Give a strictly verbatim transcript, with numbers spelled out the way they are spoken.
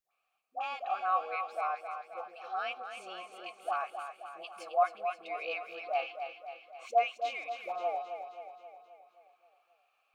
and on our website, the behind-the-scenes insights into what we do every day. Stay tuned for more.